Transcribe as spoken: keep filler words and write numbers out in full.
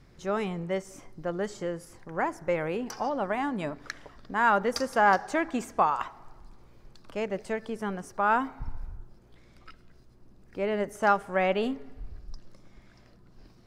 Enjoying this delicious raspberry all around you. Now this is a turkey spa. Okay, the turkey's on the spa, getting itself ready.